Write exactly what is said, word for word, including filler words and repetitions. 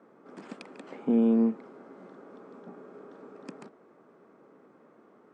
ping